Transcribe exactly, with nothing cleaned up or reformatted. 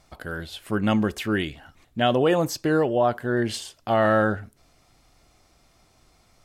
Walkers for number three. Now, the Wayland Spirit Walkers are